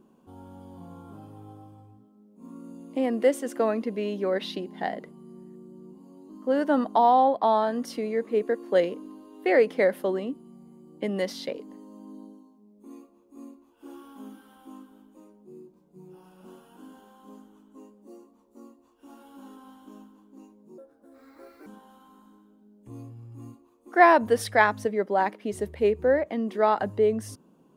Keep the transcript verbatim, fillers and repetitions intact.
And this is going to be your sheep head. Glue them all onto your paper plate very carefully in this shape. Grab the scraps of your black piece of paper and draw a big